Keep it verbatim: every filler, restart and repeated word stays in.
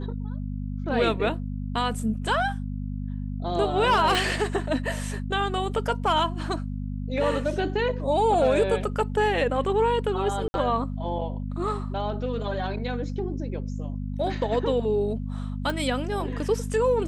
뭐야 뭐야? 아 진짜? 어, 너 뭐야? 나랑 너무 똑같아. 이거도 똑같아? 어, 네. 이것도 똑같아. 나도 후라이드가 아, 훨씬 좋아. 어, 나도 나 양념을 시켜본 적이 없어. 어, 나도. 아니 양념 그 소스 찍어 먹으면